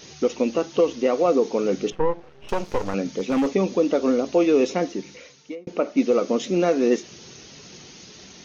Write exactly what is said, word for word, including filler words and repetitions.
Los contactos de Aguado con el P S O E son permanentes. La moción cuenta con el apoyo de Sánchez, que ha impartido la consigna de